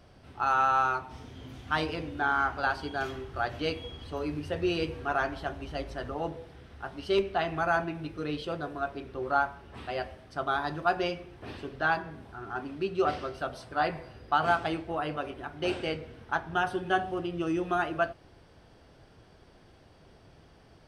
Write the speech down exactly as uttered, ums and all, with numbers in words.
uh, high-end na klase ng project. So, ibig sabihin, marami siyang design sa loob. At the same time, maraming decoration ng mga pintura. Kaya samahan nyo kami, sundan ang aming video at mag-subscribe para kayo po ay maging updated at masundan po ninyo yung mga iba't